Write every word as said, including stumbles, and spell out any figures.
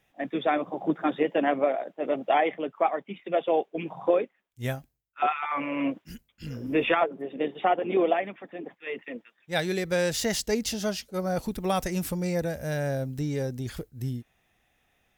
En toen zijn we gewoon goed gaan zitten en hebben we, hebben we het eigenlijk qua artiesten best wel omgegooid. Ja. Um, dus ja, dus, dus er staat een nieuwe line-up voor twintig tweeëntwintig. Ja, jullie hebben zes stages, als ik me goed heb laten informeren, uh, die, uh, die, die